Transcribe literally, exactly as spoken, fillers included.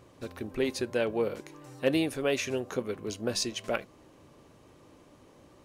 had completed their work, any information uncovered was messaged back